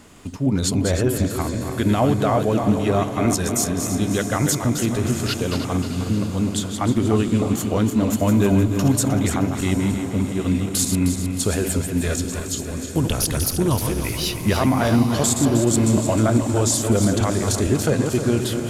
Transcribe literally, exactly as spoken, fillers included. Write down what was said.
tun ist und wer helfen kann. Genau da wollten wir ansetzen, indem wir ganz konkrete Hilfestellung anbieten und Angehörigen und Freunden und Freundinnen Tools an die Hand geben, um ihren Liebsten zu helfen in der Situation. Und das ganz unaufwendig. Wir haben einen kostenlosen Online-Kurs für mentale Erste Hilfe entwickelt.